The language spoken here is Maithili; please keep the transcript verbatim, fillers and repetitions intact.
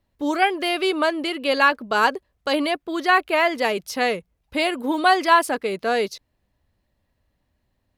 पूरणदेवी मन्दिर गेलाक बाद पहिने पूजा कयल जाइत छै फेर घूमल जा सकैत अछि।